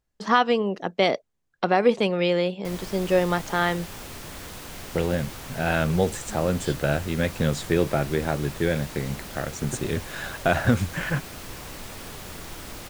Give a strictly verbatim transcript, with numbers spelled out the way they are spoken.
having a bit of everything really and just enjoying my time. Brilliant. Um, multi-talented there. You're making us feel bad. We hardly do anything in comparison to you. Um,